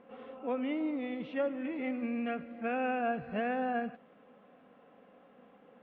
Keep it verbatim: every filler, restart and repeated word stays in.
ومن شر النفاثات